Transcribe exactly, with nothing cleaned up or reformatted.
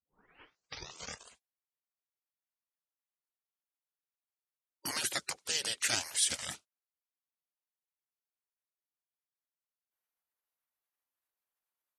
Omistettu P D Jamesille.